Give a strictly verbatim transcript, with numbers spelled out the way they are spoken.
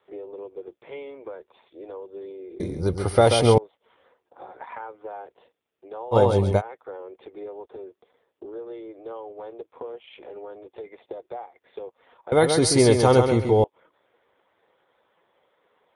be a little bit of pain, but you know the the professionals uh, have that knowledge and background to be able to really know when to push and when to take a step back. So I've, I've actually seen, seen a ton, ton of people.